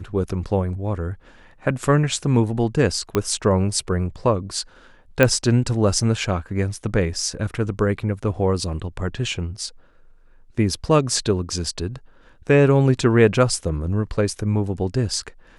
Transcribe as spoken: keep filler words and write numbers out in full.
with employing water, had furnished the movable disc with strong spring plugs, destined to lessen the shock against the base after the breaking of the horizontal partitions. These plugs still existed. They had only to readjust them and replace the movable disc,